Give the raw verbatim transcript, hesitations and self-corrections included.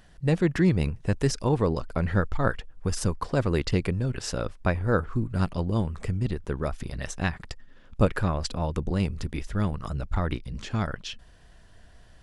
never dreaming that this overlook on her part was so cleverly taken notice of by her who not alone committed the ruffianous act, but caused all the blame to be thrown on the party in charge.